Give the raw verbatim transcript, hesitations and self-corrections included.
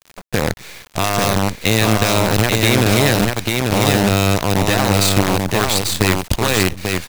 there. Um, and, uh, and have a game in the end. Have a game in the end uh, on Dallas, who of course they've played. They've